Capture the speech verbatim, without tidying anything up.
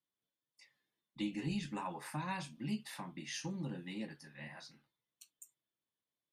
Dy griisblauwe faas blykt fan bysûndere wearde te wêzen.